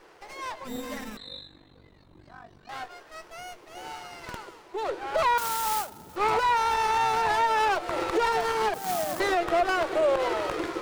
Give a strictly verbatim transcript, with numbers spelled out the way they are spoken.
Gol! Gol! Gol!